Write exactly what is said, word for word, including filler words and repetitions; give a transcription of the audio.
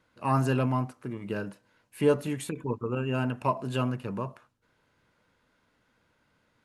Anzela mantıklı gibi geldi. Fiyatı yüksek ortada. Yani patlıcanlı kebap.